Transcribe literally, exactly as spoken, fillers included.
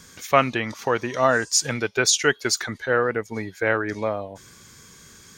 Funding for the arts in the district is comparatively very low.